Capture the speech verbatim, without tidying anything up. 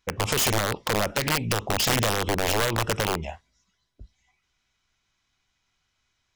professional com a tècnic del Consell de l'Audiovisual de Catalunya.